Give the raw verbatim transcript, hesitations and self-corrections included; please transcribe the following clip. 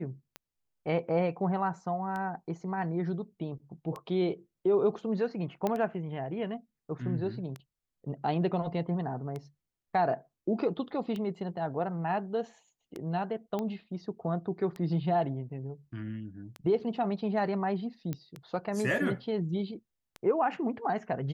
é, é com relação a esse manejo do tempo, porque eu, eu costumo dizer o seguinte, como eu já fiz engenharia, né? Eu costumo dizer o Uhum. seguinte, ainda que eu não tenha terminado, mas, cara, o que, eu- tudo que eu fiz de medicina até agora, nada, se- nada é tão difícil quanto o que eu fiz de engenharia, entendeu? Uhum. Definitivamente a engenharia é mais difícil, só que a medicina Sério? te exige, eu acho muito mais, cara,